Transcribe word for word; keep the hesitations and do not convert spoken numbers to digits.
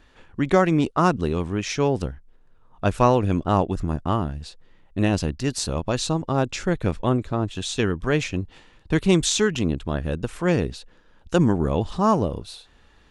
regarding me oddly over his shoulder. I followed him out with my eyes, and as I did so, by some odd trick of unconscious cerebration, there came surging into my head the phrase, "the Moreau Hollows."